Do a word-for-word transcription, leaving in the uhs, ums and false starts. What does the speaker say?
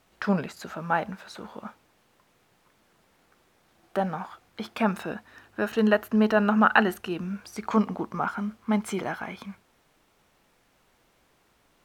tunlichst zu vermeiden versuche. Dennoch, ich kämpfe, will auf den letzten Metern nochmal alles geben, Sekunden gut machen, mein Ziel erreichen.